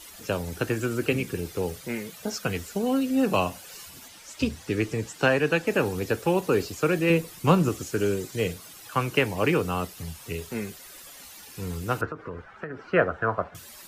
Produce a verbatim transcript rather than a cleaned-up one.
ちゃんを立て続けに来ると、うん、確かにそういえば好きって別に伝えるだけでもめっちゃ尊いし、それで満足するね関係もあるよなと思って、うん、うん、なんかちょっと視野が狭かった。